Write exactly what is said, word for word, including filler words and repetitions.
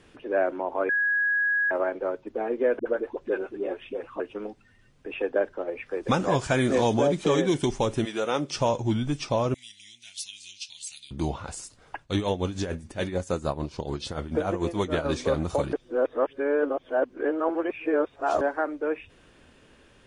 که در ماهای روندعادی برگرده، ولی خب جلسه ارشیای خارجمون به شدت کاهش پیدا. من آخرین آماری که آقای دکتر فاطمی دارم چا... حدود چهار میلیون در سال هزار و چهارصد و دو هست. آیا آمار جدیدتری هست از زبان شما بشنوید در رابطه با گردشگران خارجی؟ راست راست نمونش هم داشت